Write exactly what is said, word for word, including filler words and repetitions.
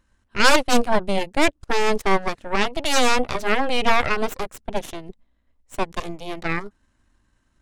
I think it would be a good plan to elect Raggedy Ann as our leader on this expedition," said the Indian doll.